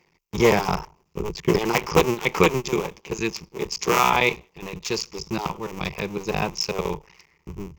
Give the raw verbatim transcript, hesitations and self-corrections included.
Yeah, so that's good. And I couldn't I couldn't do it because it's it's dry and it just was not where my head was at. So Mhm.